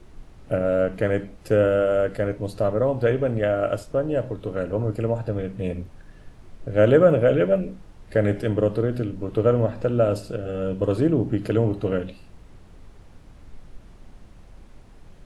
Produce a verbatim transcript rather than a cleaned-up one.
آه كانت آه كانت مستعمرهم تقريبا يا اسبانيا يا البرتغال، هم بيتكلموا واحده من الاثنين. غالبا غالبا كانت امبراطوريه البرتغال محتله أس- آه، البرازيل وبيتكلموا برتغالي.